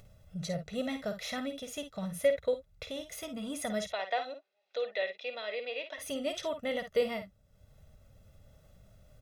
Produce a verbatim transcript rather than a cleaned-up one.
जब भी मैं कक्षा में किसी कॉन्सेप्ट को ठीक से नहीं समझ पाता हूँ, तो डर के मारे मेरे पसीने छूटने लगते हैं।